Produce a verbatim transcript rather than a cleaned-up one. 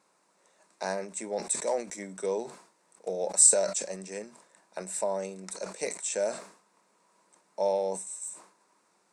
and you want to go on Google or a search engine and find a picture of